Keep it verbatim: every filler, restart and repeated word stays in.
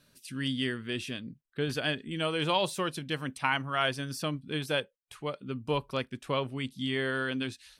three-year vision, because I, you know, there's all sorts of different time horizons. Some there's that tw- the book like the twelve-week year, and there's